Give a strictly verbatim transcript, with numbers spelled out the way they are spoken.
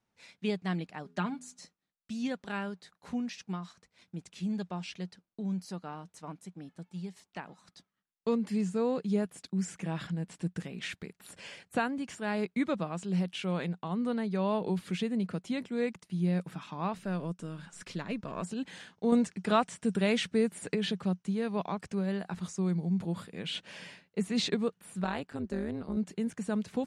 Wird nämlich auch tanzt, Bier braut, Kunst gemacht, mit Kindern bastelt und sogar zwanzig Meter tief taucht. Und wieso jetzt ausgerechnet der Dreispitz? Die Sendungsreihe über Basel hat schon in anderen Jahren auf verschiedene Quartiere geschaut, wie auf den Hafen oder das Kleinbasel. Und gerade der Dreispitz ist ein Quartier, das aktuell einfach so im Umbruch ist. Es ist über zwei Kantone und insgesamt